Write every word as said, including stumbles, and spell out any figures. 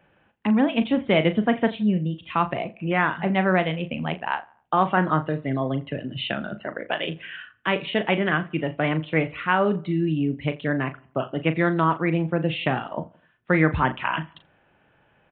I'm really interested. It's just like such a unique topic. Yeah. I've never read anything like that. I'll find the author's name. I'll link to it in the show notes, everybody. I should, I didn't ask you this, but I am curious. How do you pick your next book? Like if you're not reading for the show, for your podcast,